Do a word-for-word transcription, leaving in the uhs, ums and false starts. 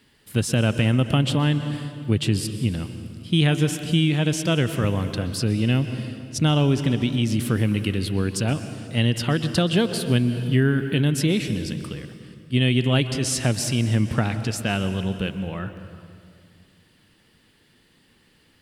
the setup and the punchline, which is, you know, he has a, he had a stutter for a long time. So, you know, it's not always going to be easy for him to get his words out. And it's hard to tell jokes when your enunciation isn't clear. You know, you'd like to have seen him practice that a little bit more.